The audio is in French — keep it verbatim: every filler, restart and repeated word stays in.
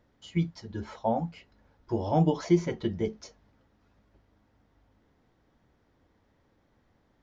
suite de francs pour rembourser cette dette.